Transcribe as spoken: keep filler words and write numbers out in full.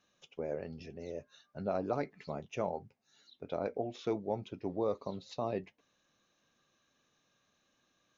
software engineer, and I liked my job, but I also wanted to work on side